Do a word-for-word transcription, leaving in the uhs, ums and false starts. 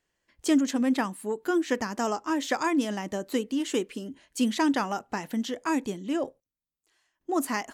建筑成本涨幅更是达到了二十二年来的最低水平，仅上涨了 百分之二点六。木材